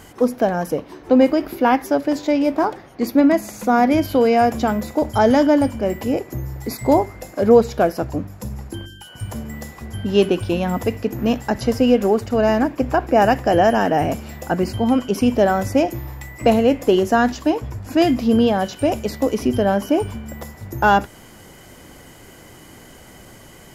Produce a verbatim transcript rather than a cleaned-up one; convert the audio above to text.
उस तरह से। तो मेरे को एक फ्लैट सरफेस चाहिए था जिसमें मैं सारे सोया चंक्स को अलग अलग करके इसको रोस्ट कर सकूं। ये देखिए यहाँ पे कितने अच्छे से ये रोस्ट हो रहा है ना, कितना प्यारा कलर आ रहा है। अब इसको हम इसी तरह से पहले तेज़ आंच पे फिर धीमी आंच पे इसको इसी तरह से आप